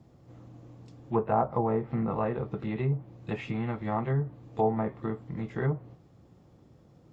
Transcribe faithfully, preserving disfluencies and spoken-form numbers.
Would that, away from the light of the beauty, the sheen of yonder bowl might prove me true?